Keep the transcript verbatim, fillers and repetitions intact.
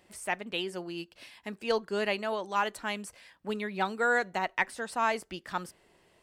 seven days a week and feel good. I know a lot of times when you're younger, that exercise becomes